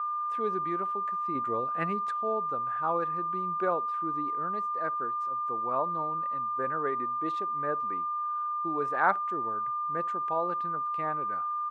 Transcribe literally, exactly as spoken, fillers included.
through the beautiful cathedral, and he told them how it had been built through the earnest efforts of the well-known and venerated Bishop Medley, who was afterward Metropolitan of Canada.